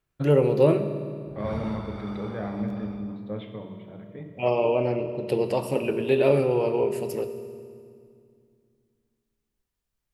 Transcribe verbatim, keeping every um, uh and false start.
قبل رمضان. اه، لما كنت بتقولي عمتي في المستشفى ومش عارف ايه. اه، وانا كنت بتأخر بالليل قوي، هو هو الفترة دي.